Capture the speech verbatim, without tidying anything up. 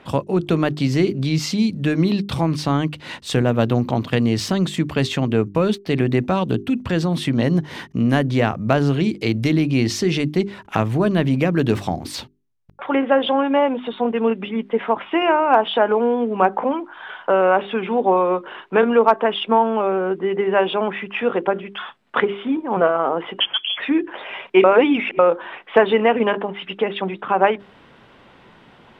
automatisés d'ici deux mille trente-cinq. Cela va donc entraîner cinq suppressions de postes et le départ de toute présence humaine. Nadia Bazri est déléguée C G T à Voies navigables de France. Pour les agents eux-mêmes, ce sont des mobilités forcées, hein, à Châlons ou Mâcon. Euh, à ce jour, euh, même le rattachement euh, des, des agents futurs n'est pas du tout précis. On a, c'est tout et euh, euh, ça génère une intensification du travail.